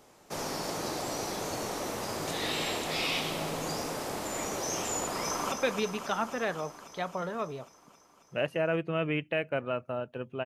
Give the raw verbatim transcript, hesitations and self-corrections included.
पे अभी अभी कहाँ पे रह रहे हो, क्या पढ़ रहे हो अभी आप? वैसे यार अभी तुम्हें बीटेक कर रहा था, ट्रिपल